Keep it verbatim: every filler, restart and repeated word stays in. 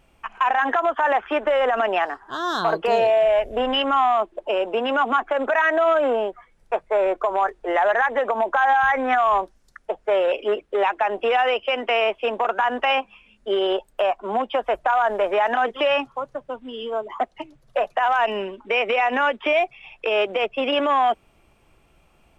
Arrancamos a las siete de la mañana, ah, porque okay. vinimos eh, vinimos más temprano y este como la verdad que como cada año este la cantidad de gente es importante y eh, muchos estaban desde anoche, fotos sos mi ídola, estaban desde anoche, eh, decidimos